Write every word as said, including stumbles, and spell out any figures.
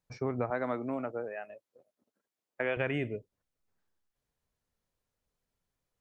شهور ده حاجة مجنونة ف- يعني حاجة غريبة.